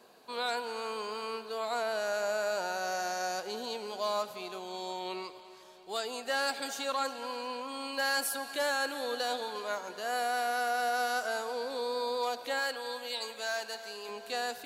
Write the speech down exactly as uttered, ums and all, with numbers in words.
عن دعائهم غافلون وإذا حشر الناس كانوا لهم أعداء وكانوا بعبادتهم كافرين